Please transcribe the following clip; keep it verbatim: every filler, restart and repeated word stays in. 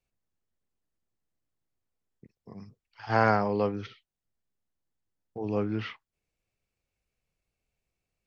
Ha, olabilir. Olabilir.